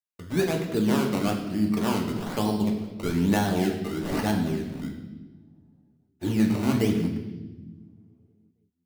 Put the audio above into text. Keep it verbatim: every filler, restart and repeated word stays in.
Direkte grond de nauwe verstanden. In het leven.